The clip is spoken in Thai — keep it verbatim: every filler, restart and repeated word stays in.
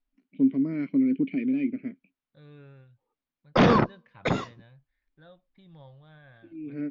คนพม่าคนอะไรพูดไทยไม่ได้อีกต่างหากเออมันเป็นเรื่องขำเลยนะแล้วพี่มองว่า